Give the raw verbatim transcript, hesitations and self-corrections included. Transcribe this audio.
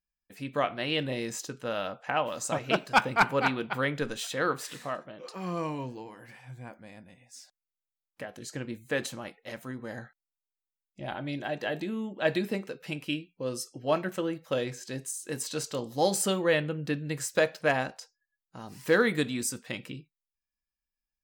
if he brought mayonnaise to the palace, I hate to think of what he would bring to the sheriff's department. Oh, Lord, that mayonnaise. God, there's going to be Vegemite everywhere. Yeah, I mean, I, I do I do think that Pinky was wonderfully placed. It's it's just a lull so random, didn't expect that. Um, very good use of Pinky.